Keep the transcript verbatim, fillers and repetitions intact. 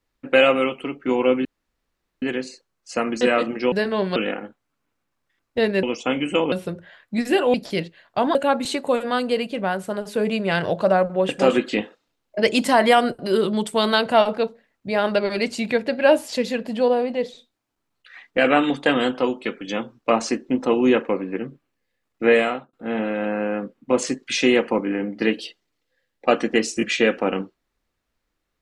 Beraber oturup yoğurabiliriz. Sen bize yardımcı Neden olur olmasın? yani. Yani Olursan güzel olur. güzel o fikir. Ama mutlaka bir şey koyman gerekir. Ben sana söyleyeyim yani o kadar E, boş boş. tabii ki. Ya da İtalyan ı, mutfağından kalkıp bir anda böyle çiğ köfte biraz şaşırtıcı olabilir. Ya ben muhtemelen tavuk yapacağım. Bahsettiğin tavuğu yapabilirim. Veya eee, basit bir şey yapabilirim. Direkt patatesli bir şey yaparım.